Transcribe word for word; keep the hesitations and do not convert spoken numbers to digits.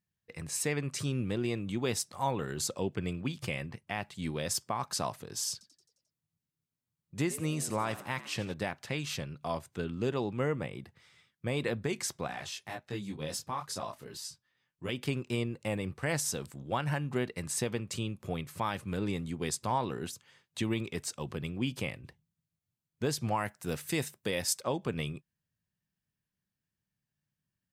seventeen million U S dollars opening weekend at U S box office. Disney's live-action adaptation of The Little Mermaid made a big splash at the U S box office, raking in an impressive one hundred seventeen point five million U S dollars during its opening weekend. This marked the fifth best opening